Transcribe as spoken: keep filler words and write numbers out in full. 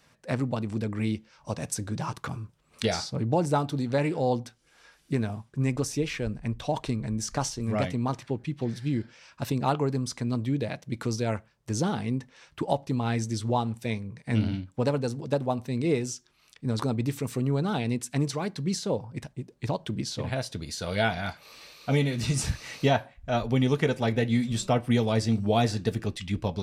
everybody would agree, oh, that's a good outcome. Yeah. So it boils down to the very old, you know, negotiation and talking and discussing and right. getting multiple people's view. I think algorithms cannot do that because they are designed to optimize this one thing. And mm-hmm. whatever that one thing is, you know, it's going to be different for you and I. And it's and it's right to be so. It it, it ought to be so. It has to be so, yeah, yeah. I mean, it is, yeah, uh, when you look at it like that, you, you start realizing why is it difficult to do public